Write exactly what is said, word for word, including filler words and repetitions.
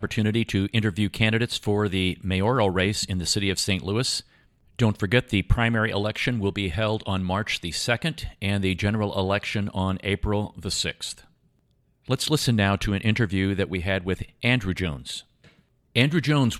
opportunity to interview candidates for the mayoral race in the city of Saint Louis. Don't forget, the primary election will be held on March the second and the general election on April the sixth. Let's listen now to an interview that we had with Andrew Jones. Andrew Jones